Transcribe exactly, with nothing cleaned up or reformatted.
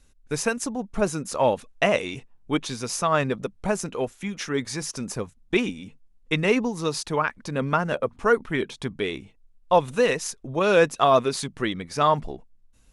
The sensible presence of A, which is a sign of the present or future existence of B, enables us to act in a manner appropriate to B. Of this, words are the supreme example.